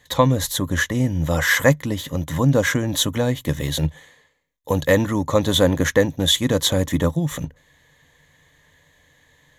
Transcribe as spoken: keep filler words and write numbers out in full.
Tom es zu gestehen, war schrecklich und wunderschön zugleich gewesen, und Andrew konnte sein Geständnis jederzeit widerrufen.